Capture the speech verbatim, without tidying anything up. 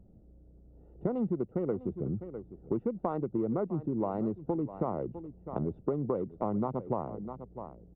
Turning to the trailer system, we should find that the emergency line is fully charged and the spring brakes are not applied.